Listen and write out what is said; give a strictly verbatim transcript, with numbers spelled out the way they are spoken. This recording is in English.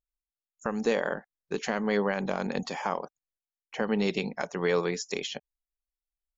From there, the tramway ran down into Howth, terminating at the railway station.